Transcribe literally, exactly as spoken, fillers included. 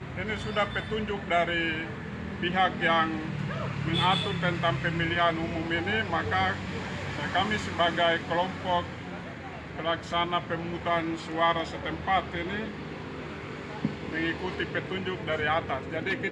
Ini sudah petunjuk dari pihak yang mengatur tentang pemilihan umum ini, maka kami sebagai kelompok pelaksana pemungutan suara setempat ini mengikuti petunjuk dari atas. Jadi